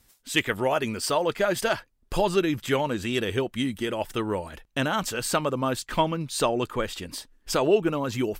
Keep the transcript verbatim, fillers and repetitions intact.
Sick of riding the solar coaster? Positive John is here to help you get off the ride and answer some of the most common solar questions. So organise your